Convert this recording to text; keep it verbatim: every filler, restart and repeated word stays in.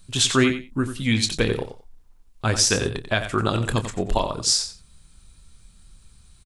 just straight refused bail, I said after an uncomfortable pause.